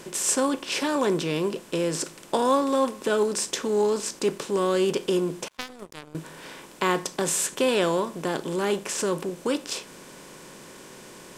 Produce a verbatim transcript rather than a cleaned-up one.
What's so challenging is all of those tools deployed in tandem at a scale that likes of which